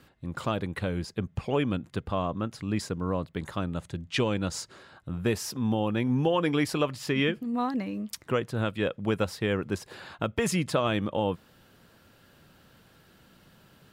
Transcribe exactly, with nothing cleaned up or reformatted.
in Clyde and Co's employment department. Lisa Morad's been kind enough to join us this morning. Morning, Lisa. Lovely to see you. Morning. Great to have you with us here at this uh, busy time of